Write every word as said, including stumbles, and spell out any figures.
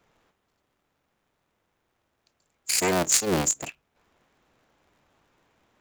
салют семестр